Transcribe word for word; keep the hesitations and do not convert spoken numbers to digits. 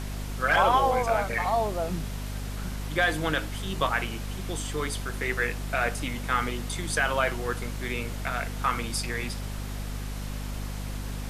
All ones, of them, all of them. You guys won a Peabody, People's Choice for Favorite uh, T V Comedy, two satellite awards, including uh, comedy series.